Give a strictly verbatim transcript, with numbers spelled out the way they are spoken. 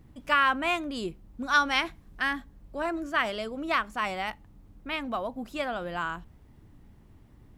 กาแม่งดิมึงเอาไหมอ่ะกูให้มึงใส่เลยกูไม่อยากใส่แล้วแม่งบอกว่ากูเครียดตลอดเวลา